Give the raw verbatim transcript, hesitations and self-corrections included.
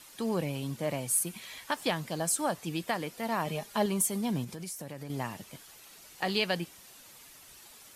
culture e interessi, affianca la sua attività letteraria all'insegnamento di storia dell'arte. Allieva di